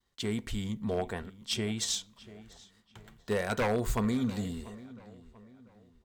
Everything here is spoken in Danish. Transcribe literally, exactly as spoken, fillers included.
J P Morgan Chase. Der er dog formentlig